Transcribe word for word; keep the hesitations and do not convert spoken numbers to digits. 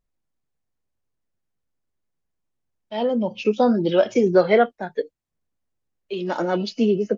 فعلا، وخصوصا دلوقتي الظاهرة بتاعت، يعني انا بصي لسه